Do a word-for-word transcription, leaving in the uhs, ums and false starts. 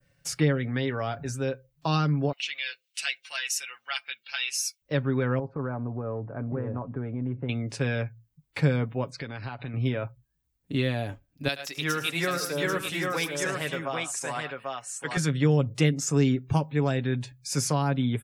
scaring me, right, is that I'm watching it take place at a rapid pace everywhere else around the world, and we're yeah. not doing anything to curb what's going to happen here. Yeah. That's, it's, you're, it you're, is you're, a few you're, weeks, you're ahead, a few of weeks us, ahead like, of us. Because like, of your densely populated society,